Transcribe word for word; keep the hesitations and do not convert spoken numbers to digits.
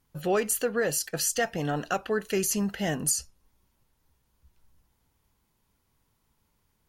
avoids the risk of stepping on upward-facing pins.